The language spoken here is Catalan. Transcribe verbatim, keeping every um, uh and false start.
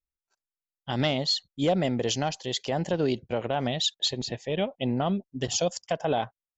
A més, hi ha membres nostres que han traduït programes sense fer-ho en nom de Softcatalà.